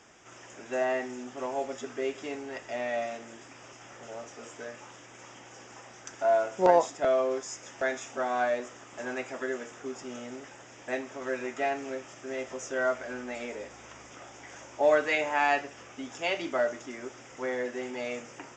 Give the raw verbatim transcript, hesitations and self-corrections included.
Then put a whole bunch of bacon and what else was there? Uh, French well, toast, French fries, and then they covered it with poutine. Then covered it again with the maple syrup, and then they ate it. Or they had the candy barbecue, where they made